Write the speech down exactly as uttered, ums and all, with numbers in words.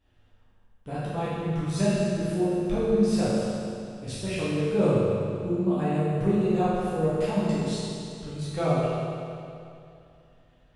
that might be presented before the Pope himself, especially a girl whom I am bringing up for a countess, please God.